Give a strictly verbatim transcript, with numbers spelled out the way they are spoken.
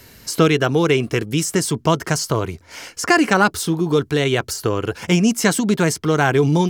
Storie d'amore e interviste su Podcast Story. Scarica l'app su Google Play App Store e inizia subito a esplorare un mondo